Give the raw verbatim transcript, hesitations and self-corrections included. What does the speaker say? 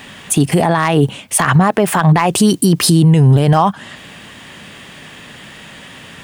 ฉี่คืออะไรสามารถไปฟังได้ที่ อี พี หนึ่งเลยเนาะ